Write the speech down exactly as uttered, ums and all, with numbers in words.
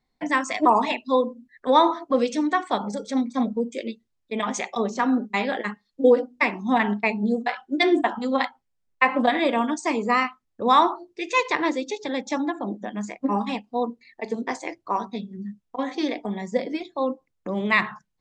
làm sao sẽ bó hẹp hơn, đúng không? Bởi vì trong tác phẩm, ví dụ trong trong một câu chuyện đi, thì nó sẽ ở trong một cái, gọi là, bối cảnh, hoàn cảnh như vậy, nhân vật như vậy, và cái vấn đề đó nó xảy ra, đúng không? Thế chắc chắn là gì? Chắc chắn là trong tác phẩm nghệ thuật nó sẽ bó hẹp hơn và chúng ta sẽ có thể có khi lại còn là dễ viết hơn, đúng không nào?